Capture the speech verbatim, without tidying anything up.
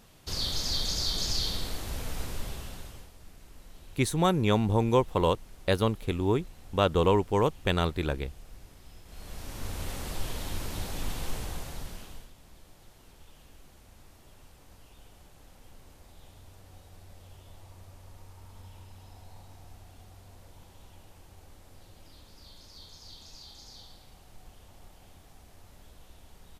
কিছুমান নিয়ম ভংগৰ ফলত এজন খেলুৱৈ বা দলৰ ওপৰত পেনাল্টি লাগে।